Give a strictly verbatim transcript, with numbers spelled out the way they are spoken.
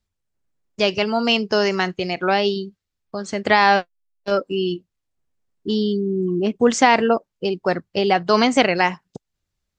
ya que al momento de mantenerlo ahí concentrado y, y expulsarlo, el cuerpo, el abdomen se relaja.